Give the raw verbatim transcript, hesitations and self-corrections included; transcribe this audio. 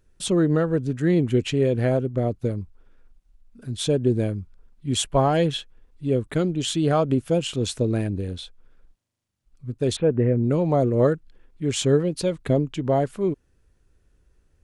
also remembered the dreams which he had had about them, and said to them, "You spies, you have come to see how defenseless the land is." But they said to him, "No, my lord, your servants have come to buy food."